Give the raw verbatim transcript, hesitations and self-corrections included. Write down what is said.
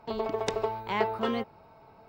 এখন